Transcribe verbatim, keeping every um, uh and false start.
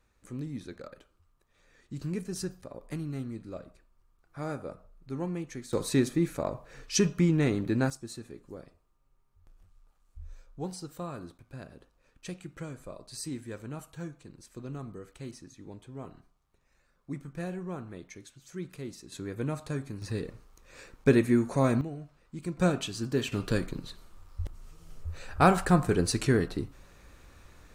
from the user guide. You can give the zip file any name you'd like. However, the rom matrix.csv file should be named in that specific way. Once the file is prepared, check your profile to see if you have enough tokens for the number of cases you want to run. We prepared a run matrix with three cases, so we have enough tokens here. But if you require more, you can purchase additional tokens. Out of comfort and security,